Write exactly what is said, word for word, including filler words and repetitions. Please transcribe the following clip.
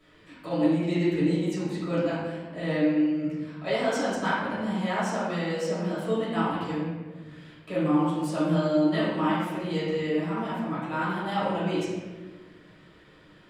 går man lige lidt i panik i to sekunder. Øhm, og jeg havde så en snak med den her herre, som, øh, som havde fået mit navn af Kevin. Kevin Magnussen, som havde nævnt mig, fordi at øh, ham her fra McLaren, han er undervist.